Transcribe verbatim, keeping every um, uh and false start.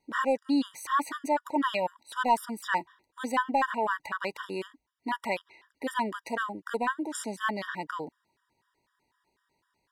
भारतनि सा-सानजा खनायाव सरासनस्रा गोजां बारहावा थाबाय थायो, नाथाय गोजां बोथोराव गोबां गुसु जानो हागौ।